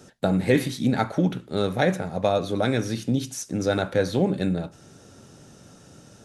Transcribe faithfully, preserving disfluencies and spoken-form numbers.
dann helfe ich Ihnen akut äh, weiter. Aber solange sich nichts in seiner Person ändert,